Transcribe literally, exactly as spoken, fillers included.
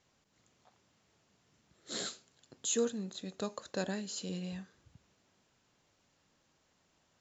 черный цветок вторая серия